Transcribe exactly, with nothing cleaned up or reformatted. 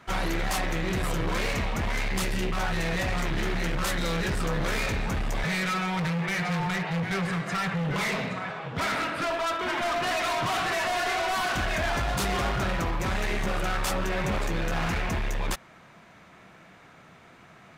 Everybody acting, it's a way. Anybody acting, you can bring her this away. Hate on you, bitches, make you feel some type of way. Welcome to my video, they gon' put it everyone. We don't play no games, cause I know that what you like.